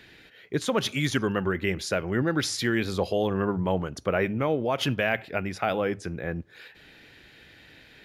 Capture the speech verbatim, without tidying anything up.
it's so much easier to remember a game seven. We remember series as a whole and remember moments, but I know watching back on these highlights and, and